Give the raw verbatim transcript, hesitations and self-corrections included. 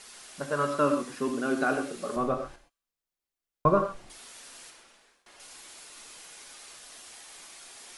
مثلا هتشتغل فوتوشوب، ناوي تتعلم في البرمجه برمجه